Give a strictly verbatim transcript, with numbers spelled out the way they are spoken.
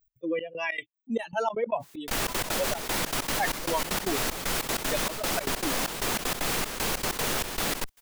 ตัวยังไงเนี่ยถ้าเราไม่บอกทีมก็จะแต่งตัวไม่ถูกเดี๋ยวเขาจะใส่สูท